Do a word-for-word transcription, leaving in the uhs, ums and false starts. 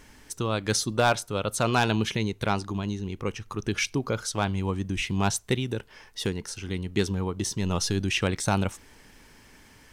Государство, рациональное мышление, трансгуманизме и прочих крутых штуках. С вами его ведущий Мастридер. Сегодня, к сожалению, без моего бессменного соведущего Александра.